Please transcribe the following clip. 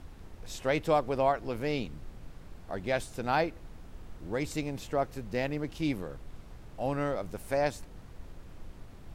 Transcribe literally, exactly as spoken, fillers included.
Straight Talk with Art Levine. Our guest tonight, racing instructor Danny McKeever, owner of the Fast